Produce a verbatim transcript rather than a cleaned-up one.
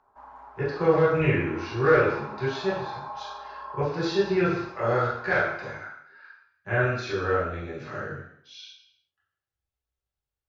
It covered news relevant to citizens of the city of Arcata and surrounding environments.